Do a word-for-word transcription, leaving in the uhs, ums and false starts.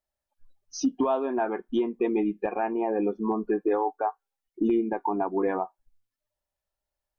Situado en la vertiente mediterránea de los Montes de Oca, linda con la Bureba.